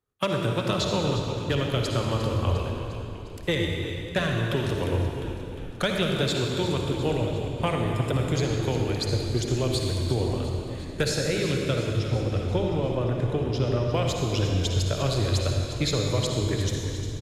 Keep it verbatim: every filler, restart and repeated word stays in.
Annetaanko taas olla ja lakaistaan maton alle? Ei, tähän on tultava loppu. Kaikilla pitäisi olla turvattu olo. Harmi, että tämä kyseinen koulu ei sitä pysty lapsille tuomaan. Tässä ei ole tarkoitus muokata koulua, vaan että koulu saadaan vastuuseen myös tästä asiasta. Isoin vastuu tietysti